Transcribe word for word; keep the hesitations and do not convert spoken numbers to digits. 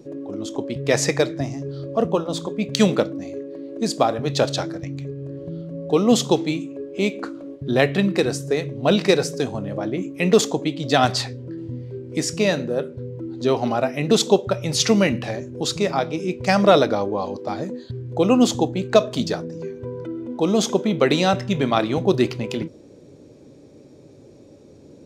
Colonoscopy कैसे करते हैं और कोलोनोस्कोपी क्यों करते हैं, इस बारे में चर्चा करेंगे। कोलोनोस्कोपी एक लैट्रिन के रास्ते, मल के रास्ते होने वाली एंडोस्कोपी की जांच है। इसके अंदर जो हमारा एंडोस्कोप का इंस्ट्रूमेंट है उसके आगे एक कैमरा लगा हुआ होता है। कोलोनोस्कोपी कब की जाती है? कोलोनोस्कोपी बड़ी आंत की बीमारियों को देखने के लिए